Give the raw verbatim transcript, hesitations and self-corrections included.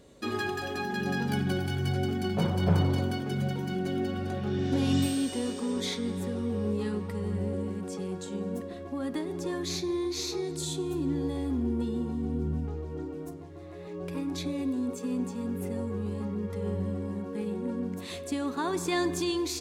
好像今生